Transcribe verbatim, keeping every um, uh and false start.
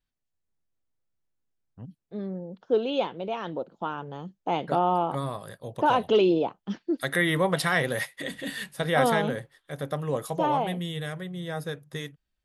อืมคือลี่อ่ะไม่ได้อ่านบทความนะแต่ก็ก็ก็องค์ประกอบก็อกรีอ่ะ อกรีว่ามันใช่เลย สัต เออ ยาใช่เลยแต่แต่ตำรวจเขาบอใช่กว่าไม่มีนะไม่มียาเสพติด